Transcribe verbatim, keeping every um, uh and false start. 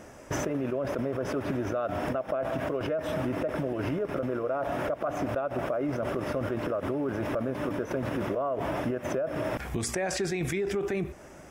cem milhões também vai ser utilizado na parte de projetos de tecnologia para melhorar a capacidade do país na produção de ventiladores, equipamentos de proteção individual e etcétera. Os testes in vitro têm